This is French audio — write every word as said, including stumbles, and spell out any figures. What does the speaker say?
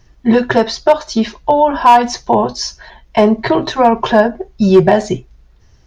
Le club sportif All Heights Sports and Cultural Club y est basé.